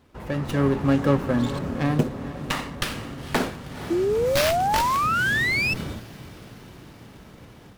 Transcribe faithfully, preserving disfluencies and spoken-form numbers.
Venture with my girlfriend and